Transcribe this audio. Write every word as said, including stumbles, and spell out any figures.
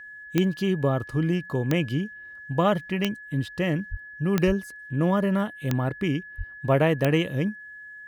ᱤᱧ ᱠᱤ ᱵᱟᱨ ᱛᱷᱩᱞᱤ ᱠᱚ ᱢᱮᱜᱜᱤ ᱵᱟᱨ ᱴᱤᱲᱤᱡ ᱤᱱᱥᱴᱮᱞ ᱱᱩᱰᱞᱮᱥ ᱱᱚᱣᱟ ᱨᱮᱱᱟᱜ ᱮᱢ ᱟᱨ ᱯᱤ ᱵᱟᱰᱟᱭ ᱫᱟᱲᱮᱭᱟᱜᱼᱧ?